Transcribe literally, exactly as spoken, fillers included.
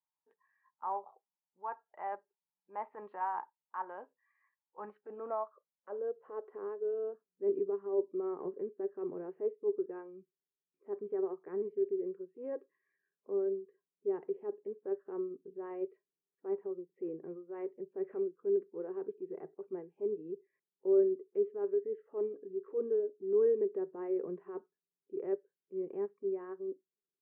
auch WhatsApp, Messenger, alles. Und ich bin nur noch alle paar Tage, wenn überhaupt, mal auf Instagram oder Facebook gegangen. Das hat mich aber auch gar nicht wirklich interessiert. Und ja, ich habe Instagram seit zweitausendzehn, also seit Instagram gegründet wurde, habe ich diese App auf meinem Handy. Und ich war wirklich von Sekunde null mit dabei und habe die App in den ersten Jahren